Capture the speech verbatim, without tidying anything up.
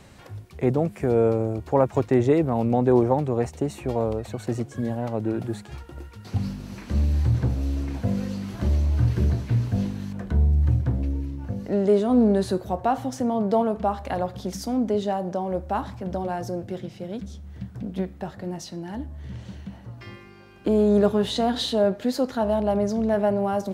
Et donc, euh, pour la protéger, ben, on demandait aux gens de rester sur, euh, sur ces itinéraires de, de ski. Les gens ne se croient pas forcément dans le parc alors qu'ils sont déjà dans le parc, dans la zone périphérique du parc national. Et ils recherchent plus au travers de la maison de la Vanoise.